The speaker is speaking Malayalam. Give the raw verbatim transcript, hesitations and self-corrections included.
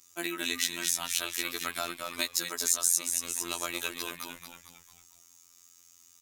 പരിപാടിയുടെ ലക്ഷ്യങ്ങൾ സാക്ഷാത്കരിക്കപ്പെട്ടാൽ മെച്ചപ്പെട്ട സസ്യങ്ങൾക്കുള്ള വഴികൾ തുറക്കും.